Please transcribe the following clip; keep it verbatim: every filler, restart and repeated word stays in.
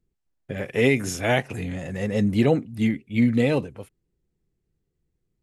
Yeah, exactly, man. And and you don't you you nailed it before.